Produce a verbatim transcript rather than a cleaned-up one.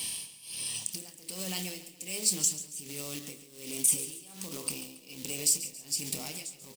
Durante todo el año veintitrés no se recibió el pedido de lencería, por lo que en breve se quedarán sin toallas y ropa